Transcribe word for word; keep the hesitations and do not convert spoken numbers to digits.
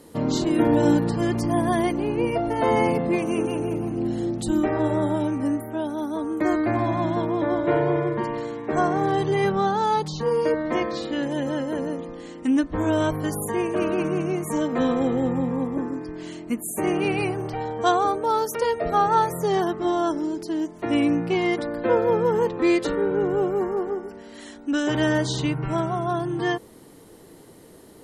She rocked her tiny baby to warm him from the cold. Hardly what she pictured in the prophecies of old. It seemed almost impossible to think it could be true. But as she pondered